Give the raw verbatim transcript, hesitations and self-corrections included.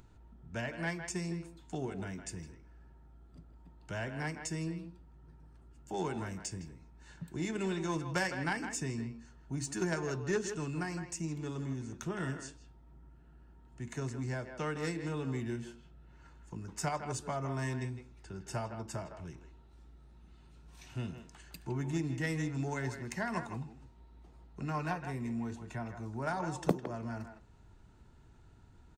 Back nineteen, forward nineteen. Back nineteen, forward nineteen. Well, even when it goes back nineteen, we still have an additional nineteen millimeters of clearance because we have thirty-eight millimeters from the top of the spotter landing to the top of the top plate. Hmm. But we're getting gain even more ace mechanical. Well, no, not gaining more ace mechanical. What I was told by the man.